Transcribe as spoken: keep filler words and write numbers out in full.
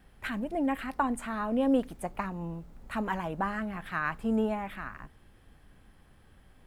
ถามนิดนึงนะคะตอนเช้าเนี่ยมีกิจกรรมทำอะไรบ้างอะคะที่เนี่ยค่ะ